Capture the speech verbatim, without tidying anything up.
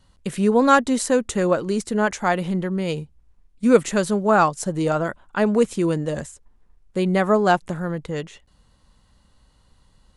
If you will not do so too, at least do not try to hinder me." "You have chosen well," said the other. "I am with you in this." They never left the hermitage.